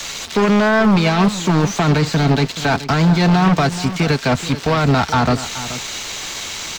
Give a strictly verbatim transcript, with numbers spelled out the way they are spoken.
fotoana miantso fandraisana ndraikitra aingana mba tsy hiteraka fipoahana aratsy